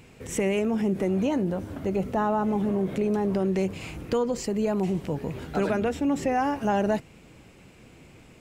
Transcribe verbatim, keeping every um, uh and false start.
Cedemos entendiendo de que estábamos en un clima en donde todos cedíamos un poco. Pero cuando eso no se da, la verdad es que